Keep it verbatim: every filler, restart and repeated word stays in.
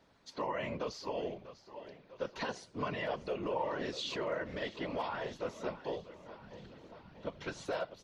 Storing the soul. The testimony of the Lord is sure, making wise the simple. The precepts